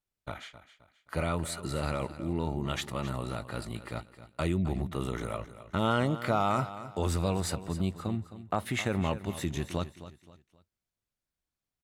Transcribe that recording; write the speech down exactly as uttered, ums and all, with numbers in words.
Kraus zahral úlohu naštvaného zákazníka a Jumbo mu to zožral. Hanka, ozvalo sa podnikom a Fischer mal pocit, že tlak...